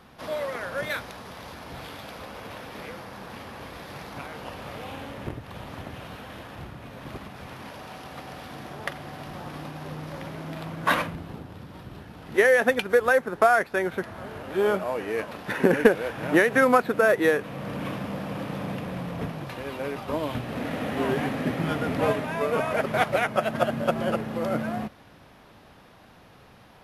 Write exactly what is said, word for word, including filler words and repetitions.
Forerunner, hurry up! Gary, I think it's a bit late for the fire extinguisher. Yeah. Oh yeah. You ain't doing much with that yet. Yeah, let it burn. Let it burn.